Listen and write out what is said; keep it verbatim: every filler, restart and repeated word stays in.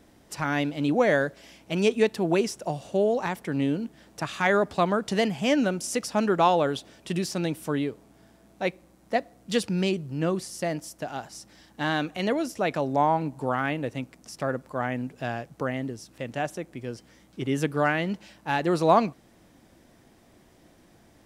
time anywhere, and yet you had to waste a whole afternoon to hire a plumber to then hand them six hundred dollars to do something for you. Like, that just made no sense to us. Um, and there was like a long grind. I think the Startup Grind uh, brand is fantastic because it is a grind. Uh, there was a long